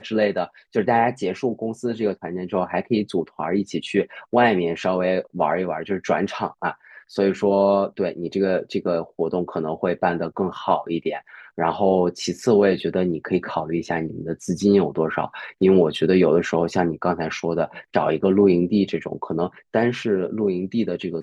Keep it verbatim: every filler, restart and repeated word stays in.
之类的，就是大家结束公司这个团建之后，还可以组团一起去外面稍微玩一玩，就是转场啊。所以说，对你这个这个活动可能会办得更好一点。然后其次，我也觉得你可以考虑一下你们的资金有多少，因为我觉得有的时候像你刚才说的，找一个露营地这种，可能单是露营地的这个